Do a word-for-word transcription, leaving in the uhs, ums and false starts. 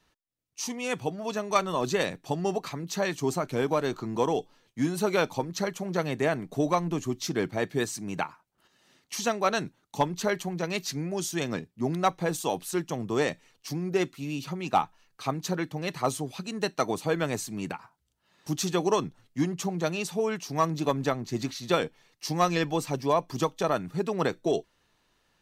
추미애 법무부 장관은 어제 법무부 감찰 조사 결과를 근거로 윤석열 검찰총장에 대한 고강도 조치를 발표했습니다. 추 장관은 검찰총장의 직무수행을 용납할 수 없을 정도의 중대 비위 혐의가 감찰을 통해 다수 확인됐다고 설명했습니다. 구체적으로는 윤 총장이 서울중앙지검장 재직 시절 중앙일보 사주와 부적절한 회동을 했고